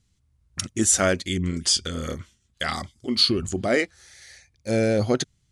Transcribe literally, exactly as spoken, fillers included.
ist halt eben, äh, ja, unschön. Wobei, äh, heute